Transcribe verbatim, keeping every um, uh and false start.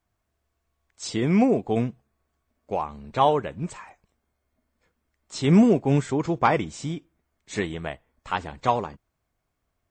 秦穆公广招人才。秦穆公赎出百里奚，是因为他想招揽